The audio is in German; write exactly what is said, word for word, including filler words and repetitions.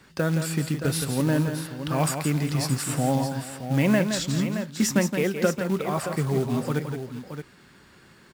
Dann für die Personen draufgehen, die diesen Fonds managen, ist mein Geld dort gut aufgehoben? Oder